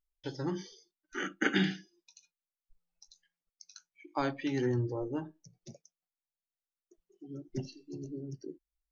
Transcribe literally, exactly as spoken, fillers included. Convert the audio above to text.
Tamam. Şu I P girelim bu arada.